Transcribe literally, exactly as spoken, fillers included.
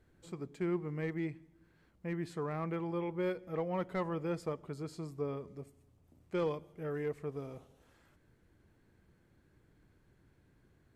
to the tube and maybe maybe surround it a little bit. I don't want to cover this up because this is the, the fill-up area for the